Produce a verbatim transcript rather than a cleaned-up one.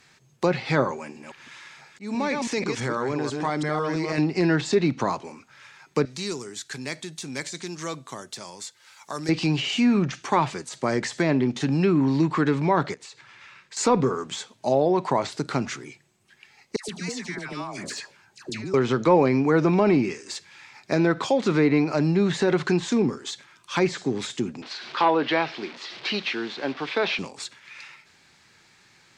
But heroin. You might think of heroin as primarily an inner-city problem, but dealers connected to Mexican drug cartels are making huge profits by expanding to new lucrative markets, suburbs all across the country. It's basically obvious. Dealers are going where the money is, and they're cultivating a new set of consumers, high school students, college athletes, teachers, and professionals.